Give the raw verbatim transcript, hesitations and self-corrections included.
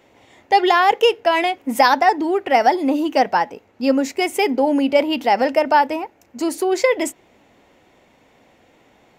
तब लार के कण ज़्यादा दूर ट्रैवल नहीं कर पाते, ये मुश्किल से दो मीटर ही ट्रैवल कर पाते हैं, जो सोशल